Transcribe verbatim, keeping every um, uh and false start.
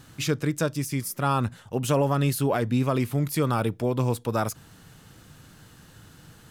Vyše tridsať tisíc strán. Obžalovaní sú aj bývalí funkcionári pôdohospodárskej